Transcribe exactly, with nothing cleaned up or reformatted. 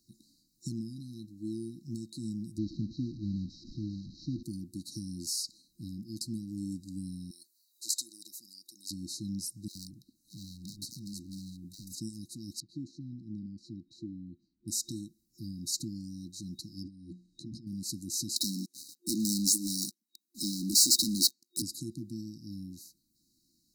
I might add, we're making the compute units to cheaper because um, ultimately the just due to the different optimizations that um, are kind of made both the actual execution and then also to the state um, storage and to other components of the system, it means that um, the system is, is capable of